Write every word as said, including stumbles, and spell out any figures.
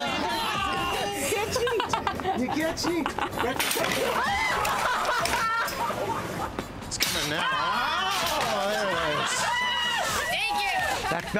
can't cheat. You can't cheat. It's coming now. Oh, there it is. Thank you. That